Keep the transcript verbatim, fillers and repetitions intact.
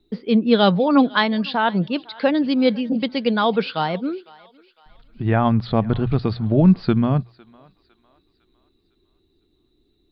es in Ihrer Wohnung einen Schaden gibt. Können Sie mir diesen bitte genau beschreiben? Ja, und zwar betrifft das das Wohnzimmer.